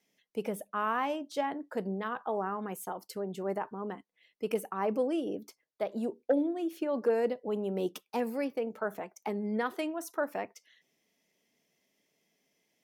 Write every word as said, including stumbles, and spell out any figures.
because I, Jen, could not allow myself to enjoy that moment because I believed that you only feel good when you make everything perfect, and nothing was perfect